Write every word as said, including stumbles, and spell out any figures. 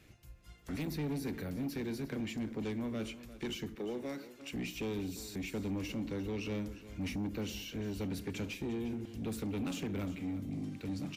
Więcej ryzyka. Więcej ryzyka musimy podejmować w pierwszych połowach, oczywiście z świadomością tego, że musimy też zabezpieczać dostęp do naszej bramki. To nie znaczy,